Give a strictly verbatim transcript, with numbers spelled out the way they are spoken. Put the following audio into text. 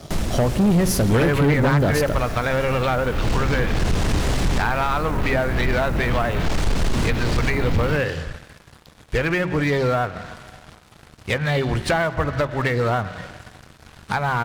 Hockey हे सगळे खेळ बंद असतात. தலைவர்கள் யாராலும் முடியாது செய்தால் செய்வாய் என்று சொல்லுகிற போது பெருமைக்குரியதுதான், என்னை உற்சாகப்படுத்தக்கூடியதுதான். ஆனால்